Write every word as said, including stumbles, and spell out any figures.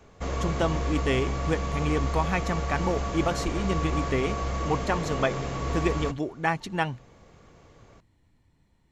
Trung tâm Y tế huyện Thanh Liêm có hai trăm cán bộ, y bác sĩ, nhân viên y tế, một trăm giường bệnh thực hiện nhiệm vụ đa chức năng